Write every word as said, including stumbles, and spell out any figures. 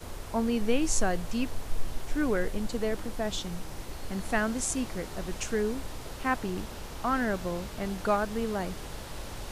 only they saw deep truer into their profession, and found the secret of a true, happy, honorable, and godly life.